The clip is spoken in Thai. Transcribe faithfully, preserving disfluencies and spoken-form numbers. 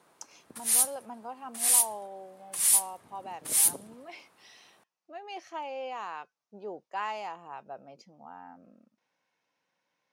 มันก็มันก็ทำให้เราพอพอแบบเนี้ยไม่ไม่มีใครอยากอยู่ใกล้อะค่ะแบบหมายถึงว่า